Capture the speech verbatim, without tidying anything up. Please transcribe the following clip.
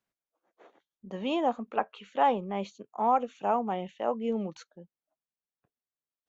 Der wie noch in plakje frij neist in âlde frou mei in felgiel mûtske.